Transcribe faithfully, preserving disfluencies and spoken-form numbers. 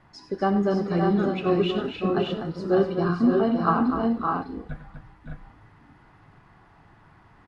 Es begann seine Karriere im Showgeschäft schon als er mit zwölf Jahren beim Radio.